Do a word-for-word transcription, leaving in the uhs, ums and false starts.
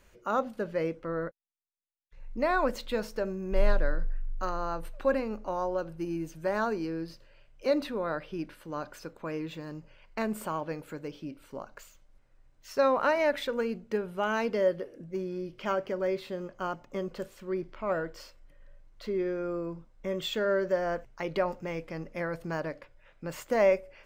of the vapor. Now it's just a matter of putting all of these values into our heat flux equation and solving for the heat flux. So I actually divided the calculation up into three parts to ensure that I don't make an arithmetic mistake.